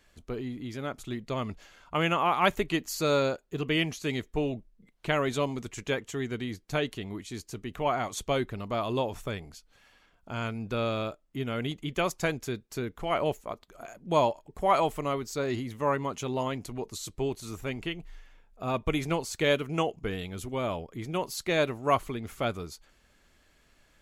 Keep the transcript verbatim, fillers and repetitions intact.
But he, he's an absolute diamond. I mean, I, I think it's uh, it'll be interesting if Paul carries on with the trajectory that he's taking, which is to be quite outspoken about a lot of things. And, uh, you know, and he, he does tend to, to quite often, well, quite often I would say he's very much aligned to what the supporters are thinking, uh, but he's not scared of not being as well. He's not scared of ruffling feathers.